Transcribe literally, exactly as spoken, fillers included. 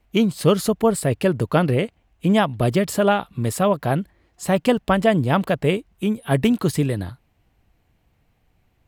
ᱤᱧ ᱥᱳᱨᱥᱳᱯᱳᱨ ᱥᱟᱭᱠᱮᱞ ᱫᱳᱠᱟᱱ ᱨᱮ ᱤᱧᱟᱹᱜ ᱵᱟᱡᱮᱴ ᱥᱟᱞᱟᱜ ᱢᱮᱥᱟᱣᱟᱠᱟᱱ ᱥᱟᱭᱠᱮᱞ ᱯᱟᱸᱡᱟ ᱧᱟᱢ ᱠᱟᱛᱮ ᱤᱧ ᱟᱹᱰᱤᱧ ᱠᱩᱥᱤ ᱞᱮᱱᱟ ᱾